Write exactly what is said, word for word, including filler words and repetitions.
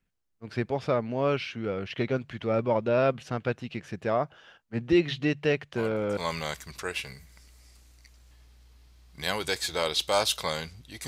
Donc c'est pour ça, moi je suis, euh, je suis quelqu'un de plutôt abordable, sympathique, et cetera. Mais dès que je détecte... On euh, columnar compression. Now with Exadata Sparse Clone, you can